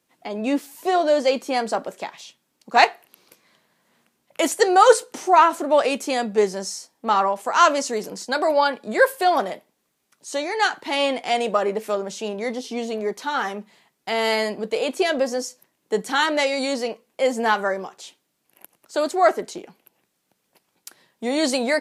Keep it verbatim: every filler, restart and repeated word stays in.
and you fill those A T Ms up with cash, okay? It's the most profitable A T M business model for obvious reasons. Number one, you're filling it. So you're not paying anybody to fill the machine. You're just using your time. And with the A T M business, the time that you're using is not very much. So it's worth it to you. You're using your